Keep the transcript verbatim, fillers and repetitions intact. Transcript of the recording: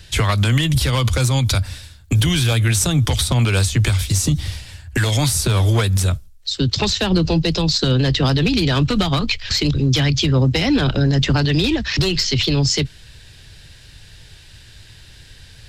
sur A deux mille qui représente douze virgule cinq pour cent de la superficie. Laurence Roued. Ce transfert de compétences Natura deux mille, il est un peu baroque. C'est une directive européenne, Natura deux mille, donc c'est financé